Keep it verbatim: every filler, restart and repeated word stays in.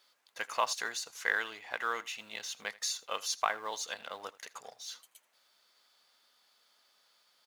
The cluster is a fairly heterogeneous mix of spirals and ellipticals.